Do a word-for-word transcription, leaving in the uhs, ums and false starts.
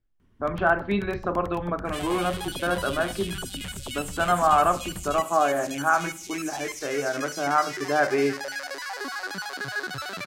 فمش عارفين لسه برضه، هم كانوا بيقولوا نفس الثلاث اماكن، بس انا ما اعرفش الصراحه يعني هعمل في كل حته ايه. يعني مثلا هعمل في دهب ايه،